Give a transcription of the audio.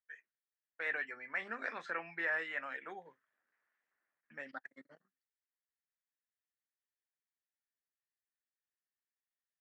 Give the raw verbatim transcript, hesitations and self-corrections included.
Pero yo me imagino que no será un viaje lleno de lujo. Me imagino.